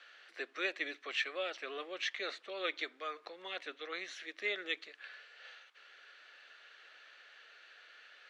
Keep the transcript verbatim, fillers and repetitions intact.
Пити, відпочивати, лавочки, столики, банкомати, дорогі світильники.